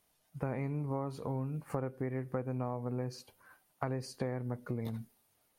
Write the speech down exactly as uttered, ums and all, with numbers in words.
The inn was owned for a period by the novelist Alistair MacLean.